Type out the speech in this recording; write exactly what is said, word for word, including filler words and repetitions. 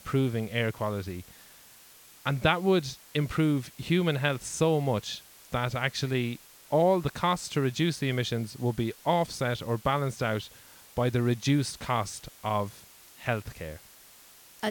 improving air quality. And that would improve human health so much that actually all the costs to reduce the emissions will be offset or balanced out by the reduced cost of healthcare. Uh,